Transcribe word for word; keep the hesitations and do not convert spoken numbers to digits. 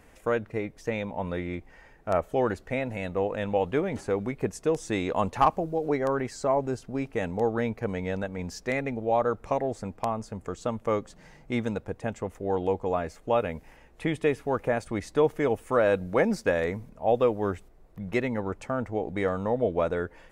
Fred take Sam on the uh, Florida's Panhandle, and while doing so, we could still see, on top of what we already saw this weekend, more rain coming in. That means standing water, puddles and ponds, and for some folks, even the potential for localized flooding. Tuesday's forecast, we still feel Fred. Wednesday, although we're getting a return to what will be our normal weather,